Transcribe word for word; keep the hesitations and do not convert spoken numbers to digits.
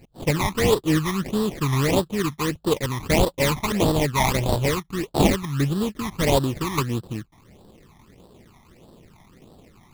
समाचार agency Xinhua की report के अनुसार ऐसा माना जा रहा है कि आग बिजली की खराबी से लगी थी।